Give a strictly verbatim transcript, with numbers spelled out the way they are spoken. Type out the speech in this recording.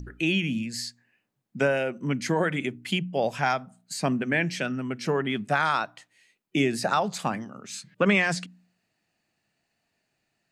eighties, the majority of people have some dementia. The majority of that is Alzheimer's. Let me ask you,